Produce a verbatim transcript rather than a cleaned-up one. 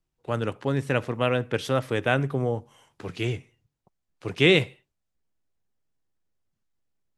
Cuando los ponis se transformaron en personas fue tan como, ¿por qué? ¿Por qué?